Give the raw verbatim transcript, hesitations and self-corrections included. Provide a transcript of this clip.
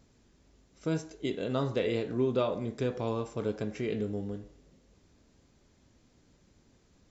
first IT announced that IT had ruled out nuclear power for the country at the moment